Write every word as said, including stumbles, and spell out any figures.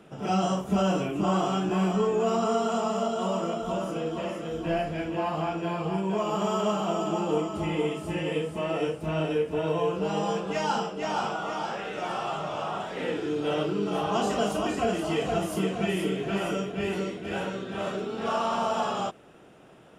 क्या फरमान हुआ और फज़ल रहमान हुआ, मुट्ठी से पत्थर बोला क्या क्या इल्लल्लाह। माशाअल्लाह सभी कर लीजिए हस्बी रब्बी